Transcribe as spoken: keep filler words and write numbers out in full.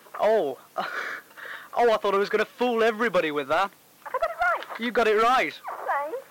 Oh, oh! I thought I was going to fool everybody with that. Have I got it right? You got it right. Right.